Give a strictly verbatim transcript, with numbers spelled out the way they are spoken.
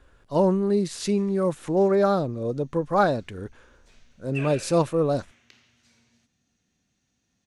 Only Signor Floriano, the proprietor, and myself are left.